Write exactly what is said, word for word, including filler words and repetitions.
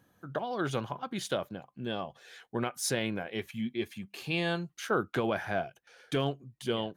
dollars on hobby stuff now. No, we're not saying that. If you if you can, sure, go ahead. Don't don't